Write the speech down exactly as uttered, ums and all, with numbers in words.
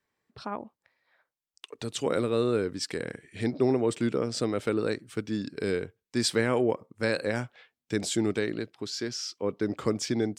Prag. Der tror jeg allerede, at vi skal hente nogle af vores lyttere, som er faldet af, fordi øh, det er svære ord. Hvad er den synodale proces og den kontinent,